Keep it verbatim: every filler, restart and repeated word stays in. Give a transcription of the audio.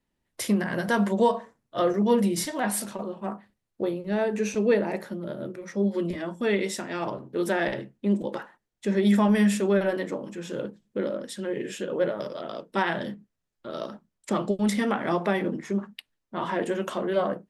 挺难的。但不过，呃，如果理性来思考的话，我应该就是未来可能，比如说五年会想要留在英国吧。就是一方面是为了那种，就是为了相当于是为了呃办呃转工签嘛，然后办永居嘛。然后还有就是考虑到